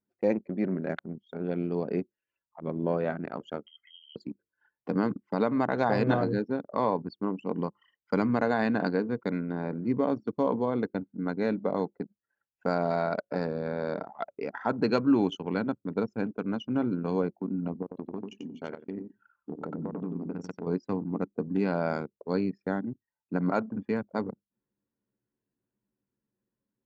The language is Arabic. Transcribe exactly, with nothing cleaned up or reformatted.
كيان كبير من الآخر مش شغّال اللي هو إيه، على الله يعني أو شغ بسيط تمام، فلمّا ما رجع شاء الله هنا عليه. أجازة آه، بسم الله ما شاء الله، فلمّا رجع هنا أجازة كان ليه بقى أصدقاء بقى اللي كان في المجال بقى وكده، ف آآ ح حد جاب له شُغلانة في مدرسة international اللي هو يكون برضه coach ومش عارف إيه، وكان برضه مدرسة كويسة والمرتّب ليها كويس يعني، لمّا قدّم فيها اتقبل.